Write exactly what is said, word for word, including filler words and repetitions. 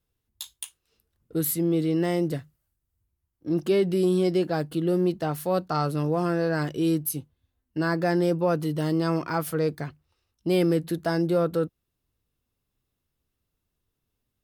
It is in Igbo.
Osimiri Niger, nke dị ihe dịka kilomita four thousand one hundred eighty na-aga n'ebe ọdịda anyanwụ Afrịka, na-emetụta ndị ọtụtụ